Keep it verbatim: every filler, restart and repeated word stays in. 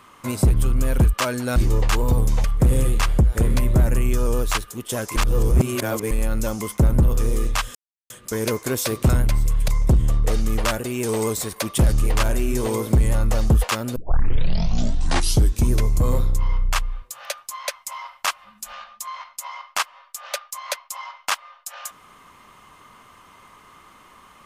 Mis hechos me respaldan. Digo, oh, hey, en mi barrio se escucha que todavía me andan buscando, hey, pero creo que can. En mi barrio se escucha que varios me andan buscando. Se equivocó.